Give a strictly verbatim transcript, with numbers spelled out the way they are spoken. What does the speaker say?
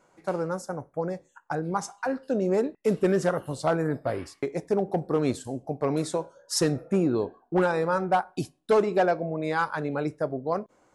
Esta ordenanza nos pone al más alto nivel en tenencia responsable en el país. Este era un compromiso, un compromiso sentido, una demanda histórica de la comunidad animalista Pucón.